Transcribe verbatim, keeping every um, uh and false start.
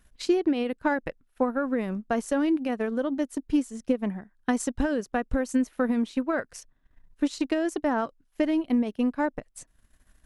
She had made a carpet for her room by sewing together little bits of pieces given her, I suppose, by persons for whom she works, for she goes about fitting and making carpets.